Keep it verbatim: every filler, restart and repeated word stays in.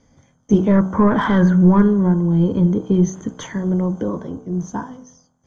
The airport has one runway and is the terminal building in size.